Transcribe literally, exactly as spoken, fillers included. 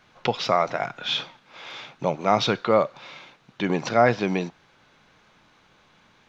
pourcentage. Donc, dans ce cas, deux mille treize, deux mille